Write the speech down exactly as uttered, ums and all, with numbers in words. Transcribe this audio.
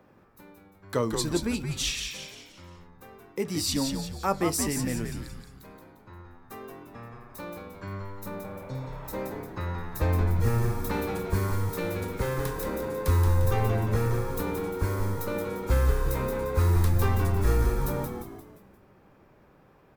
Go to the Beach, édition A B C Mélodie.